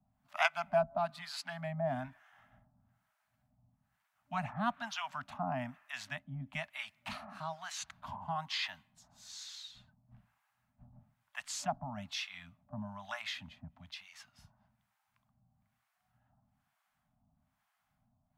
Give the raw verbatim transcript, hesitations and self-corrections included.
In Jesus' name, amen. What happens over time is that you get a calloused conscience that separates you from a relationship with Jesus.